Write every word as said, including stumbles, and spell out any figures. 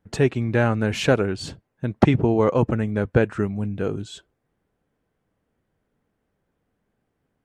were taking down their shutters, and people were opening their bedroom windows.